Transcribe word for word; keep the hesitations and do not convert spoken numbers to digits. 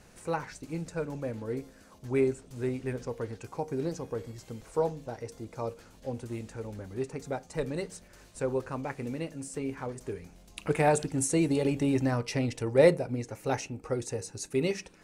flash the internal memory with the Linux operating system, to copy the Linux operating system from that S D card onto the internal memory. This takes about ten minutes, so we'll come back in a minute and see how it's doing. Okay, as we can see, the L E D is now changed to red. That means the flashing process has finished.